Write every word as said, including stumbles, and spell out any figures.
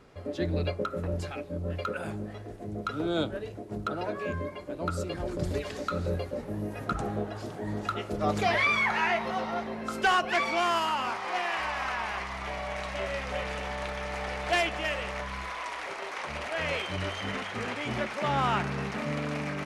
Jiggle it up from the top. Uh, Ready? But I, I don't see how we make it. Okay. Stop the clock! Yeah! They did it! Wait! Beat the clock!